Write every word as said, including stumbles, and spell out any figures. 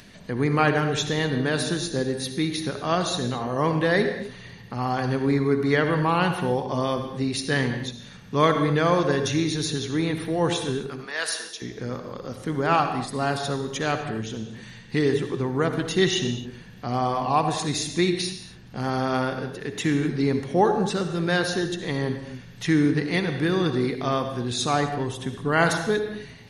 that we might understand the message that it speaks to us in our own day, uh, and that we would be ever mindful of these things. Lord, we know that Jesus has reinforced a message uh, throughout these last several chapters, and his the repetition uh, obviously speaks uh, to the importance of the message and to the inability of the disciples to grasp it